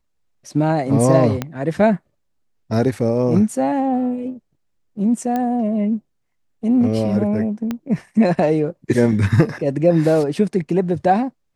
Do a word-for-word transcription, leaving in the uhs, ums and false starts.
اسمها اه، انساي، عارفها؟ عارفها اه. انساي، انساي انك اه عارفها. شهادة. ايوه. جامدة. كانت جامدة أوي. شفت الكليب بتاعها؟